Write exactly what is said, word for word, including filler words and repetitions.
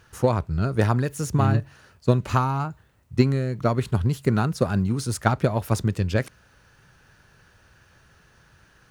vorhatten. Ne? Wir haben letztes Mal mhm. so ein paar Dinge, glaube ich, noch nicht genannt, so an News. Es gab ja auch was mit den Jack.